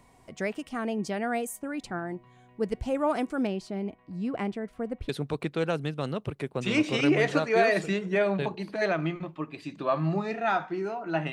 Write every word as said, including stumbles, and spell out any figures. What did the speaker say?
Drake Accounting generates the return with the payroll information you entered for the period. Es un poquito de las mismas, ¿no? Porque cuando Sí, uno corre sí, muy eso te iba a rápido, se- decir, lleva un se- poquito de la misma, porque si tú vas muy rápido, la gente